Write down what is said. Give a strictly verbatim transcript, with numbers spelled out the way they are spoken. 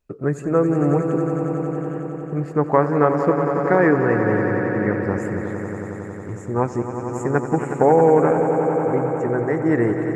Não ensinou muito, não ensinou quase nada sobre o que caiu no Enem, digamos assim. Ensinou assim, ensina por fora, não ensina nem direito.